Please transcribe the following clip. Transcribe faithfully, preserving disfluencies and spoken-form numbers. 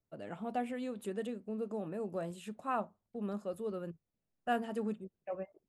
的，然后但是又觉得这个工作跟我没有关系，是跨部门合作的问题，但他就会觉得要问。